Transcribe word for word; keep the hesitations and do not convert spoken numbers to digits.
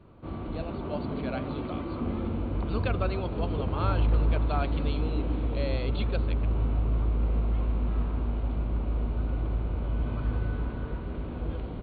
e elas possam gerar resultados. Eu não quero dar nenhuma fórmula mágica, eu não quero dar aqui nenhum é, dica secreta.